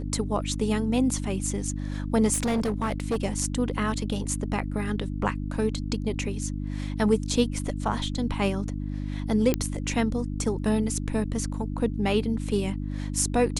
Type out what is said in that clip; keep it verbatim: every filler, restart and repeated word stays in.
to watch the young men's faces when a slender white figure stood out against the background of black-coated dignitaries, and with cheeks that flushed and paled, and lips that trembled till earnest purpose conquered maiden fear, spoke